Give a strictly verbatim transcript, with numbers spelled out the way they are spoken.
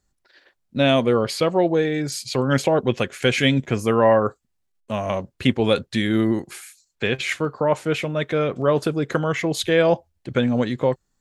Now, there are several ways. So we're going to start with like fishing, because there are uh, people that do fish for crawfish on like a relatively commercial scale, depending on what you call